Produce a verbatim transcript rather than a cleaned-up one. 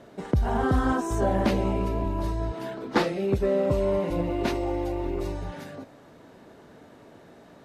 I say, baby.